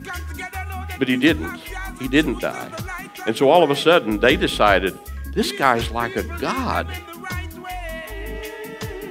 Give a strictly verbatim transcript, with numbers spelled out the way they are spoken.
But he didn't. He didn't die. And so all of a sudden, they decided, this guy's like a god.